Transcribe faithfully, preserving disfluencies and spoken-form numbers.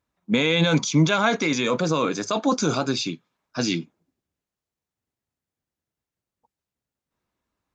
매년 김장할 때 이제 옆에서 이제 서포트 하듯이 하지.